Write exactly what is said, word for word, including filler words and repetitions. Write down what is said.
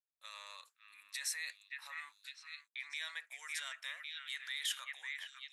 जैसे हम इंडिया में कोर्ट जाते हैं, ये देश का कोर्ट है,